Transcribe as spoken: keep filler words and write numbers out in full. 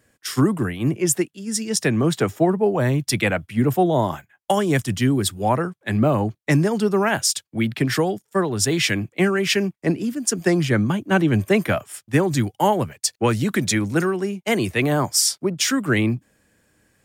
TruGreen is the easiest and most affordable way to get a beautiful lawn. All you have to do is water and mow, and they'll do the rest. Weed control, fertilization, aeration, and even some things you might not even think of. They'll do all of it, while you can do literally anything else. With TruGreen,